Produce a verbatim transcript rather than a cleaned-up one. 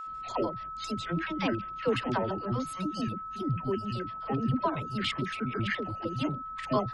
后，其强春内又受到了俄罗斯裔、印度裔和尼泊尔裔社区人士的回应，说